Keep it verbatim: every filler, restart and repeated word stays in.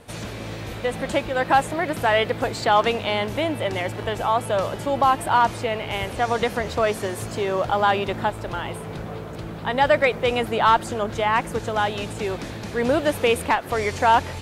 This particular customer decided to put shelving and bins in theirs, but there's also a toolbox option and several different choices to allow you to customize. Another great thing is the optional jacks, which allow you to remove the space cap for your truck